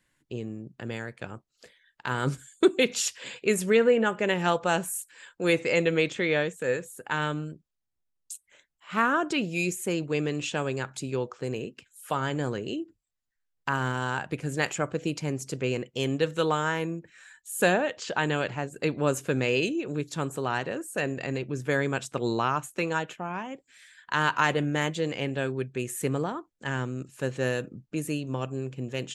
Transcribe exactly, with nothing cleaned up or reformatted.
in America, um, which is really not going to help us with endometriosis. Um, how do you see women showing up to your clinic finally? Uh, because naturopathy tends to be an end of the line search. I know it has, it was for me with tonsillitis, and, and it was very much the last thing I tried. Uh, I'd imagine endo would be similar um, for the busy, modern, conventional